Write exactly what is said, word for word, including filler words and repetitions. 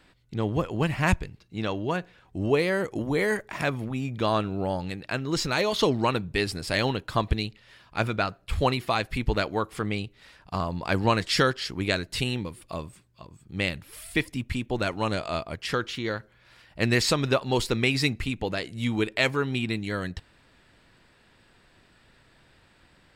You know, what what happened? You know, what where where have we gone wrong? And and listen, I also run a business. I own a company. I have about twenty-five people that work for me. Um, I run a church. We got a team of of of man, fifty people that run a, a church here. And there's some of the most amazing people that you would ever meet in your entire